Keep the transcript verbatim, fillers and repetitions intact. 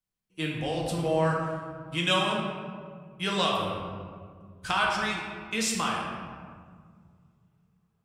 in Baltimore. You know him, you love him. Qadry Ismail.